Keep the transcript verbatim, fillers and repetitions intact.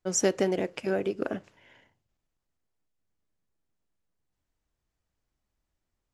No sé, tendría que averiguar.